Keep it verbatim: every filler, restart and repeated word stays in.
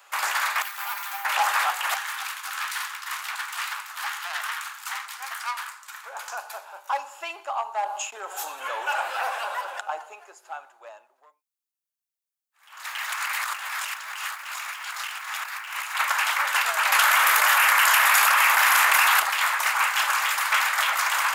I think on that cheerful note, I think it's time to end.